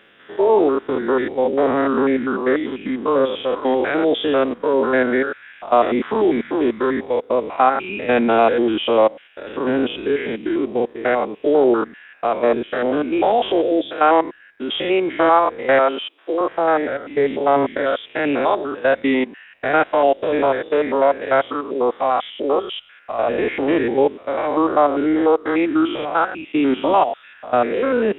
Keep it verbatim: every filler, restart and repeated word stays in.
forward for one hundred eighty plus L C N program here. Uh, he fully, fully great of hockey, and uh, it was uh, a tremendous addition to the book down forward uh, by this gentleman. He also holds down the same job as four-time F B A broadcast Kenny Hubbard, that being N F L play-by-play broadcaster for Fox Sports. Uh, additionally, he will cover uh, the New York Rangers hockey team as well. Uh,